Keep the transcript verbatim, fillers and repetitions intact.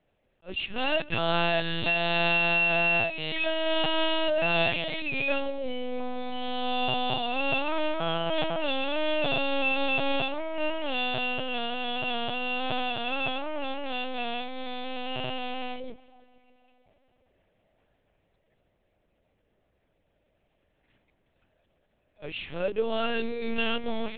أشهد أن لا إله إلا الله. أشهد أن